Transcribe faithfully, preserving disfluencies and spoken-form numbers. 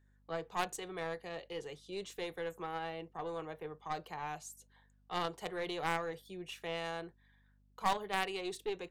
Like, Pod Save America is a huge favorite of mine, probably one of my favorite podcasts. Um, TED Radio Hour, a huge fan. Call Her Daddy, I used to be a big